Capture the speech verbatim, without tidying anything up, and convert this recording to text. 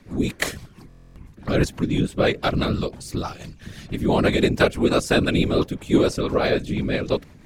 week. It is produced by Arnaldo Slaven. If you want to get in touch with us, send an email to q s l r i at gmail dot